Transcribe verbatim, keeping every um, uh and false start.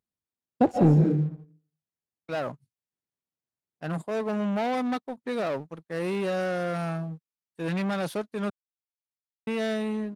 Claro, en un juego como un MOBA es más complicado, porque ahí ya, si tenés mala suerte y no tenías